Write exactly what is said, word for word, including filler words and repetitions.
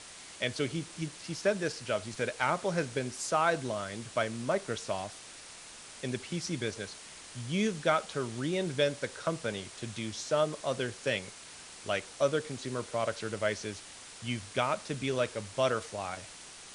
And so he, he, he said this to Jobs. He said, Apple has been sidelined by Microsoft in the P C business. You've got to reinvent the company to do some other thing, like other consumer products or devices. You've got to be like a butterfly